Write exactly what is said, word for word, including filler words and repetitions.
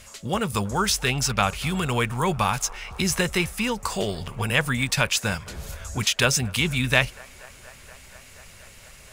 One of the worst things about humanoid robots is that they feel cold whenever you touch them, which doesn't give you that